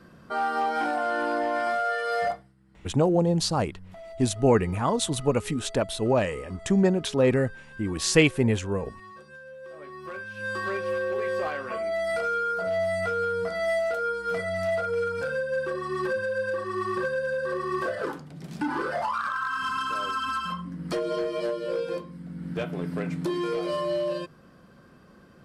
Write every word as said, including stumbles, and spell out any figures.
There was no one in sight. His boarding house was but a few steps away, and two minutes later, he was safe in his room. French, French police sirens. So, definitely French police sirens.